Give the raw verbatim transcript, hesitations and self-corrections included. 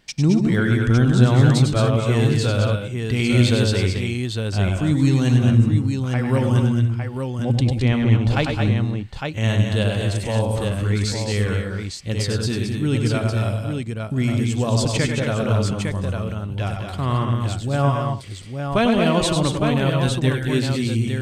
Newberry Burns about his, uh, his days as a days as a freewheeling and freewheeling, high rolling, high rolling, multi-family, tight family, tight, and uh, his fall of grace there. And so it's a really good, uh, really good read as well. So check that out. Also check that out on dot com as well. Finally, I also want to point out that there is the